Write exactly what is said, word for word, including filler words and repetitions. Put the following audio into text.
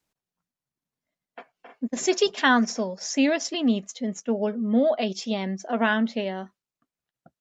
The City Council seriously needs to install more A T Ms around here.